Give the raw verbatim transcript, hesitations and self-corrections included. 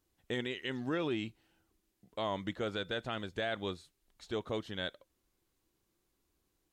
And, it, and really, um, because at that time his dad was still coaching at